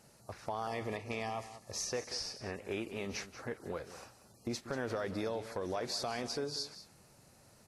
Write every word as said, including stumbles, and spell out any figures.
a five and a half, a six, and an eight inch print width. These printers are ideal for life sciences,